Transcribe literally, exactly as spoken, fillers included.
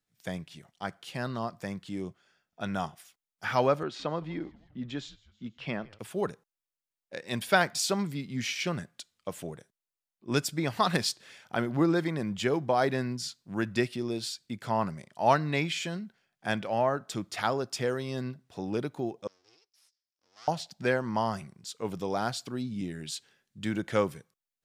thank you. I cannot thank you enough. However, some of you, you just, you can't afford it. In fact, some of you, you shouldn't afford it. Let's be honest. I mean, we're living in Joe Biden's ridiculous economy. Our nation and our totalitarian political elites lost their minds over the last three years due to COVID.